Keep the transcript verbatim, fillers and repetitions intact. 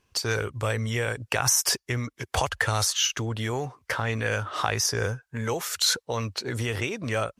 bei mir Gast im Podcast-Studio, keine heiße Luft. Und wir reden ja